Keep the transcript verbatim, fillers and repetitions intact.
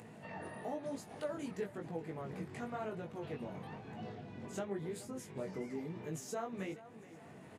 Almost thirty different Pokemon could come out of the Pokeball. Some were useless, like Goldeen, and some made